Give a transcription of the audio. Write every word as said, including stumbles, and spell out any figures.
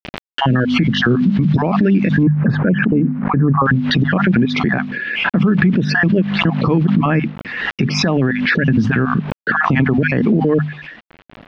on our future broadly, and especially with regard to the optimists we have. I've heard people say, look, you know, COVID might accelerate trends that are currently underway, or